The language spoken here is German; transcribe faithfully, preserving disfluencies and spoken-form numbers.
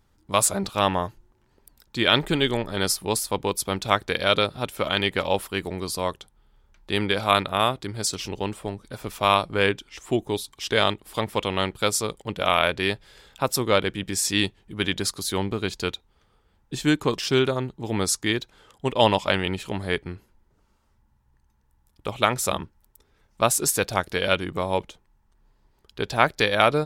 Was ein Drama. Die Ankündigung eines Wurstverbots beim Tag der Erde hat für einige Aufregung gesorgt. Neben der H N A, dem Hessischen Rundfunk, F F H, Welt, Focus, Stern, Frankfurter Neuen Presse und der A R D hat sogar der B B C über die Diskussion berichtet. Ich will kurz schildern, worum es geht und auch noch ein wenig rumhaten. Doch langsam. Was ist der Tag der Erde überhaupt? Der Tag der Erde